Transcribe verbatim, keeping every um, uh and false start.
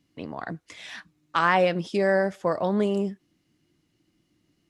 anymore. I am here for only